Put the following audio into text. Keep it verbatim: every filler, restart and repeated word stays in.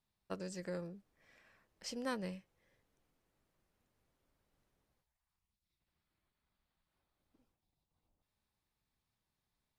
나도 지금 심란해.